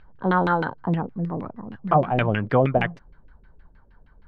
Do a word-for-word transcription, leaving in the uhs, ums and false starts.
Oh, Evelyn, going back